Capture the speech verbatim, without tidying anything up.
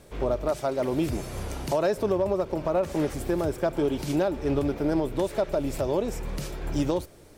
por atrás salga lo mismo. Ahora esto lo vamos a comparar con el sistema de escape original, en donde tenemos dos catalizadores y dos